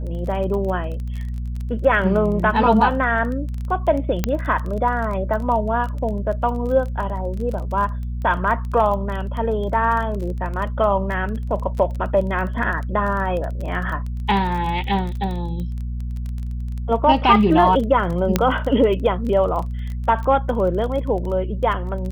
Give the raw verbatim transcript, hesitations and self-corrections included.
นี้ได้ด้วยอีกอย่างหนึ่งตั๊กมองว่าน้ำก็เป็นสิ่งที่ขาดไม่ได้ตั๊กมองว่าคงจะต้องเลือกอะไรที่แบบว่าสามารถกรองน้ำทะเลได้หรือสามารถกรองน้ำสกปรกมาเป็นน้ำสะอาดได้แบบนี้ค่ะอ่าอ่าอ่าแล้วก็การอยู่รอดอีกอย่างหนึ่งก็เลยอย่างเดียวหรอตั๊กก็โหยเลือกไม่ถูกเลยอีกอย่างมัน